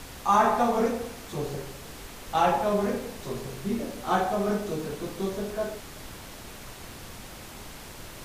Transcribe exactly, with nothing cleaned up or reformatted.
आठ का वर्ग चौसठ, आठ का वर्ग चौसठ, ठीक है, आठ का वर्ग चौसठ, तो चौसठ का